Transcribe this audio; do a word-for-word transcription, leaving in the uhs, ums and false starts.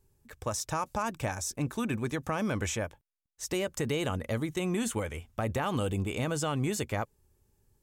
Plus top podcasts included with your Prime membership. Stay up to date on everything newsworthy by downloading the Amazon Music app